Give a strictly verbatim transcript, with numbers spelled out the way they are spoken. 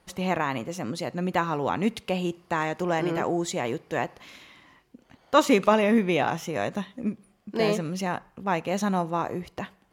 herää niitä semmoisia, että no mitä haluaa nyt kehittää ja tulee mm. niitä uusia juttuja. Että tosi paljon hyviä asioita. Niin. Semmoisia vaikea sanoa vaan yhtä.